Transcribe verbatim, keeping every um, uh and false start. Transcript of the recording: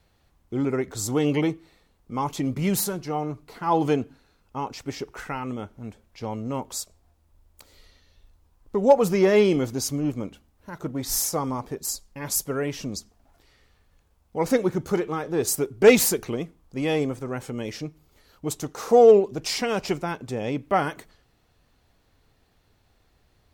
Ulrich Zwingli, Martin Bucer, John Calvin, Archbishop Cranmer and John Knox. But what was the aim of this movement? How could we sum up its aspirations? Well, I think we could put it like this, that basically the aim of the Reformation was to call the church of that day back